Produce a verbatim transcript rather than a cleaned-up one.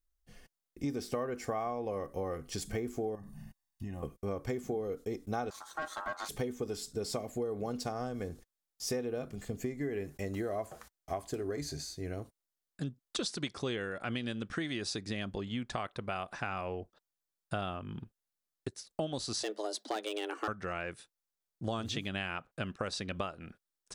either start a trial or, or just pay for, you know, uh, pay for it, not a, just pay for the the software one time and set it up and configure it, and, and you're off off to the races, you know. And just to be clear, I mean, in the previous example, you talked about how um, it's almost as simple as plugging in a hard drive, launching mm-hmm. an app, and pressing a button.